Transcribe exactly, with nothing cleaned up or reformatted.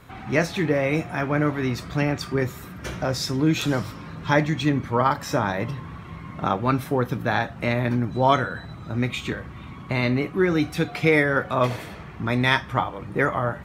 Yesterday I went over these plants with a solution of hydrogen peroxide, uh, one fourth of that, and water, a mixture, and it really took care of my gnat problem. There are